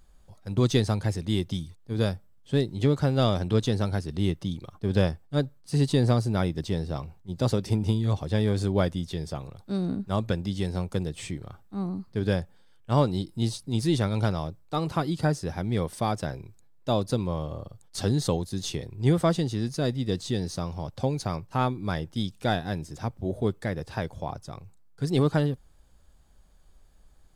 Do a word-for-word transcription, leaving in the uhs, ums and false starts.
很多建商开始裂地，对不对？所以你就会看到很多建商开始裂地嘛，对不对？那这些建商是哪里的建商？你到时候听听又好像又是外地建商了，嗯，然后本地建商跟着去嘛，嗯，对不对？然后你你你自己想看看哦，当他一开始还没有发展到这么成熟之前，你会发现其实在地的建商、哦、通常他买地盖案子他不会盖得太夸张，可是你会看